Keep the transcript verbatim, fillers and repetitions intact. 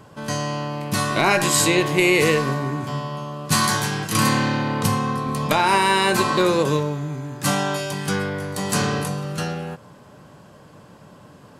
I just sit here by the door.